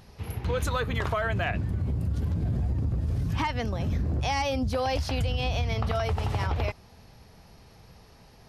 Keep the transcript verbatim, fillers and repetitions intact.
What's it like when you're firing that? Heavenly. I enjoy shooting it and enjoy being out here.